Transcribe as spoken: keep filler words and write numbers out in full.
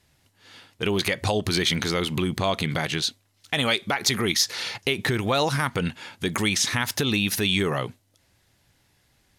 They'd always get pole position because those blue parking badges. Anyway, back to Greece. It could well happen that Greece have to leave the euro.